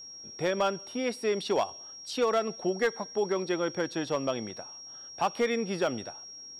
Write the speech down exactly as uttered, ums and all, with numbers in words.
대만 티에스엠씨와 치열한 고객 확보 경쟁을 펼칠 전망입니다. 박혜린 기자입니다.